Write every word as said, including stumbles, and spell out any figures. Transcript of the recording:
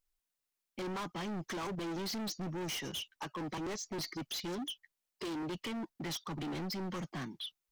El mapa inclou bellíssims dibuixos, acompanyats d'inscripcions, que indiquen descobriments importants.